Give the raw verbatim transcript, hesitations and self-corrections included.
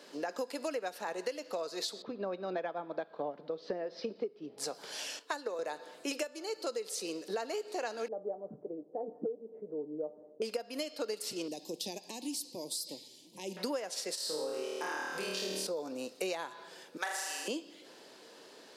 sindaco che voleva fare delle cose su cui noi non eravamo d'accordo. Sintetizzo. Allora, il gabinetto del sindaco, la lettera noi l'abbiamo scritta il sedici luglio, il gabinetto del sindaco ha risposto ai due assessori, a Vincenzoni e a Masini,